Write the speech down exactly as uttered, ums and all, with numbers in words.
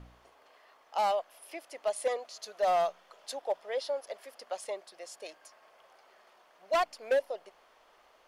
uh, fifty percent to the two corporations and fifty percent to the state. What method